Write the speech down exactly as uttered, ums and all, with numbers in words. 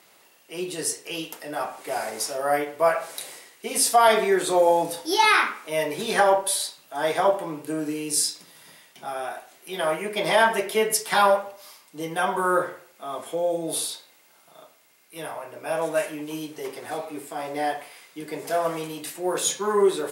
ages eight and up guys, all right? But he's five years old. Yeah. And he helps, I help him do these. Uh, you know, you can have the kids count the number of holes, uh, you know, in the metal that you need. They can help you find that. You can tell them you need four screws or